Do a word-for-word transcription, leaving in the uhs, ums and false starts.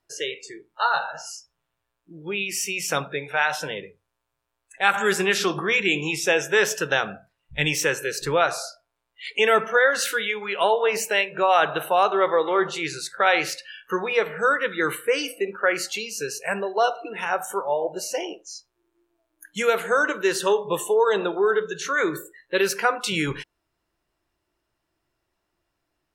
say to us, we see something fascinating. After his initial greeting, he says this to them, and he says this to us. In our prayers for you, we always thank God, the Father of our Lord Jesus Christ, for we have heard of your faith in Christ Jesus and the love you have for all the saints. You have heard of this hope before in the word of the truth that has come to you.